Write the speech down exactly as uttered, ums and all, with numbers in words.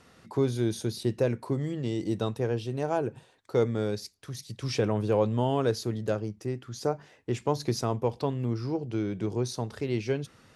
Causes sociétales communes et et d'intérêt général, comme, heu, c tout ce qui touche à l'environnement, la solidarité, tout ça et je pense que c'est important de nos jours de de recentrer les jeunes